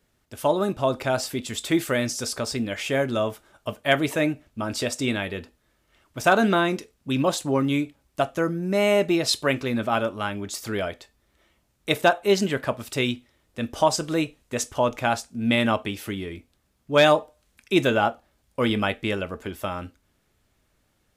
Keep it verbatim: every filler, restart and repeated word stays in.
The following podcast features two friends discussing their shared love of everything Manchester United. With that in mind, we must warn you that there may be a sprinkling of adult language throughout. If that isn't your cup of tea, then possibly this podcast may not be for you. Well, either that, or you might be a Liverpool fan.